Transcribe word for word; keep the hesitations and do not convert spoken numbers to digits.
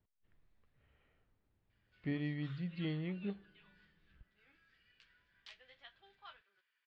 переведи денег